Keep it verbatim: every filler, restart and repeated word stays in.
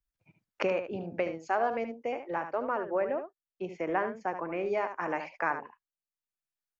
que impensadamente la toma al vuelo y se lanza con ella a la escala.